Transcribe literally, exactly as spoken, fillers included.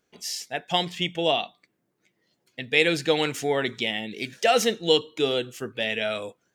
That pumped people up. And Beto's going for it again. It doesn't look good for Beto.